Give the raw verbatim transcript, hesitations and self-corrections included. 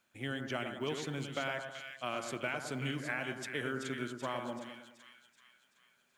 Hearing Johnny Wilson is back, uh, so that's a new added terror to this problem.